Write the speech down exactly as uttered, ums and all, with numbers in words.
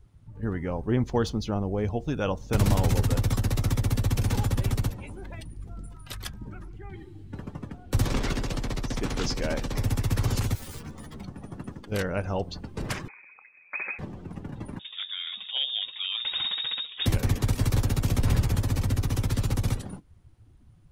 Here we go. Reinforcements are on the way. Hopefully that'll thin them out a little bit. Let's get this guy. There, that helped.